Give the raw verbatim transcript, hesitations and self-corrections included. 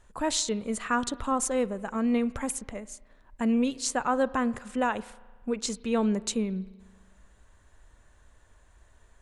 The question is how to pass over the unknown precipice and reach the other bank of life, which is beyond the tomb.